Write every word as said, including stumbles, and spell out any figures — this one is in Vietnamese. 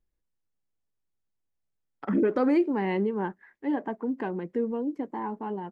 Ừ, tao biết mà, nhưng mà ý là tao cũng cần mày tư vấn cho tao coi là